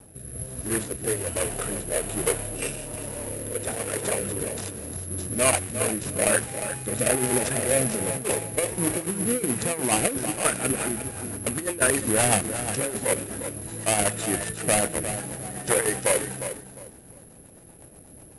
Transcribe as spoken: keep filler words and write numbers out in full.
Here's the thing about crews like you, but I don't know. Not very smart, because I leave his hands in them. But you really tell lies? I'm, I'm, I'm being nice, yeah. Tell them. Uh, actually, it's five of them. Tell everybody.